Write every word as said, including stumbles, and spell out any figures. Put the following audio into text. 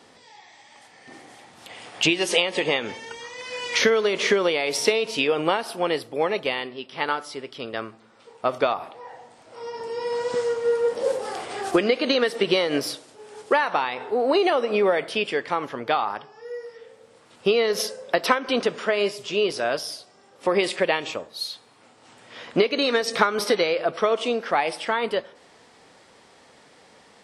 Jesus answered him, "Truly, truly, I say to you, unless one is born again, he cannot see the kingdom of God." When Nicodemus begins, "Rabbi, we know that you are a teacher come from God," he is attempting to praise Jesus for his credentials. Nicodemus comes today approaching Christ, trying to